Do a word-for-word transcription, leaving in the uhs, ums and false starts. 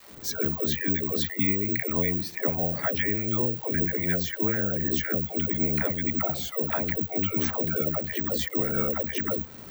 essere il Consiglio dei consiglieri, che noi stiamo agendo con determinazione nella direzione appunto di un cambio di passo, anche appunto sul fronte della partecipazione, della partecipazione